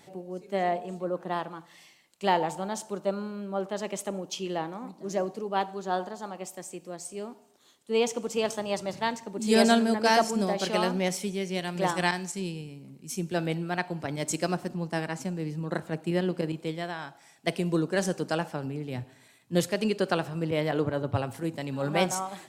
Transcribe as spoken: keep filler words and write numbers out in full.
pogut involucrar-me. Clar, les dones portem moltes aquesta motxilla, no? Us heu trobat vosaltres amb aquesta situació? Tu deies que potser ja els tenies més grans, que potser ja és una mica apuntar això. Jo en el meu cas no, perquè les meves filles ja eren més grans i simplement m'han acompanyat. Sí que m'ha fet molta gràcia, m'he vist molt reflectida en el que ha dit ella de que involucres a tota la família. No és que tingui tota la família allà a l'obrador pelant fruita, ni molt menys,